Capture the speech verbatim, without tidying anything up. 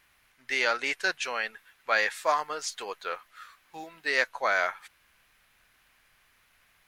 They are later joined by a farmer's daughter, whom they acquire.